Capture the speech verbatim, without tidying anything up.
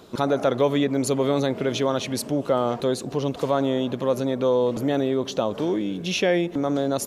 Handel targowy, jednym z zobowiązań, które wzięła na siebie spółka, to jest uporządkowanie i doprowadzenie do zmiany jego kształtu i dzisiaj mamy na